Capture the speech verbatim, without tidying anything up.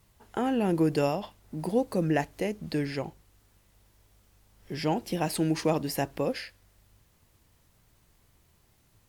un lingot d'or gros comme la tête de jean jean tira son mouchoir de sa poche